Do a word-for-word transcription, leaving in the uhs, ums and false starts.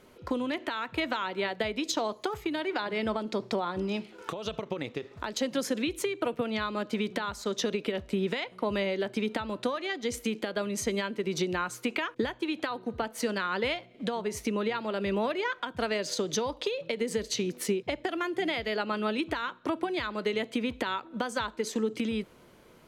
con un'età che varia dai diciotto fino ad arrivare ai novantotto anni. Cosa proponete? Al centro servizi proponiamo attività socio-ricreative come l'attività motoria gestita da un insegnante di ginnastica, l'attività occupazionale dove stimoliamo la memoria attraverso giochi ed esercizi, e per mantenere la manualità proponiamo delle attività basate sull'utilizzo